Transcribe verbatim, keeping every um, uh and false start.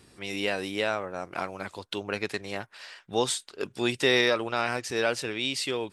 mi día a día, ¿verdad? Algunas costumbres que tenía. ¿Vos eh, pudiste alguna vez acceder al servicio?